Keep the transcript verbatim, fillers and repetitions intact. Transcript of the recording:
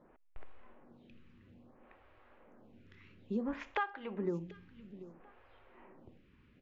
Я вас так люблю.